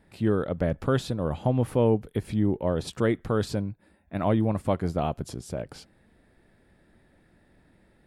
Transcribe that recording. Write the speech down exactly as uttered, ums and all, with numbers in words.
you're a bad person or a homophobe if you are a straight person and all you want to fuck is the opposite sex.